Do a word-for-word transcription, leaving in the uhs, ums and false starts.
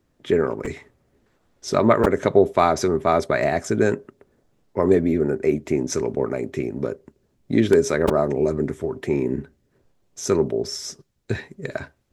generally. So I might write a couple of five seven fives by accident, or maybe even an eighteen syllable or nineteen, but usually it's like around eleven to fourteen syllables. Yeah.